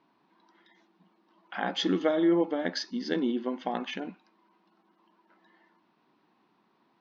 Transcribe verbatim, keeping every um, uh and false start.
Absolute value of x is an even function.